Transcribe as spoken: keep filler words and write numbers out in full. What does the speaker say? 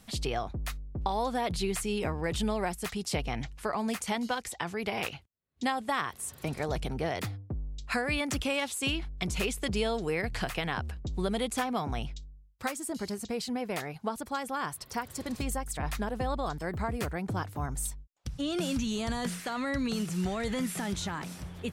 deal. All that juicy, original recipe chicken for only ten bucks every day. Now that's finger-licking good. Hurry into K F C and taste the deal we're cooking up. Limited time only. Prices and participation may vary while supplies last. Tax, tip, and fees extra. Not available on third-party ordering platforms. In Indiana, summer means more than sunshine. It's